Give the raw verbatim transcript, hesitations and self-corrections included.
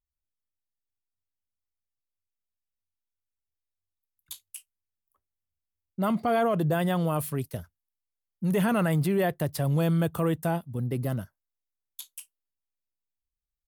Na mpaghara ọdịda anyanwụ Afrịka, ndị ha na Naịjirịa kacha nwee mmekọrịta bụ ndị Ghana.